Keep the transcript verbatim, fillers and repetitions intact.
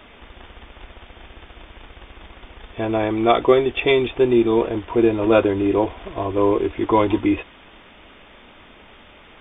And I am not going to change the needle and put in a leather needle, although if you're going to be